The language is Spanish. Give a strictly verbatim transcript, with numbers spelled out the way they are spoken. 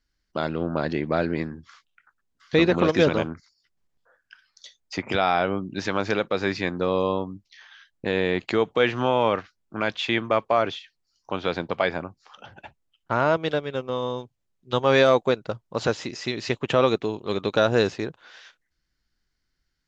Maluma, J Balvin, son Feid es como las que colombiano. suenan. Sí, claro, ese man se le pasa diciendo, eh, ¿qué hubo, pues, mor? Una chimba, parche, con su acento paisano. Ah, mira, mira, no, no me había dado cuenta. O sea, sí, sí, sí he escuchado lo que tú, lo que tú acabas de decir,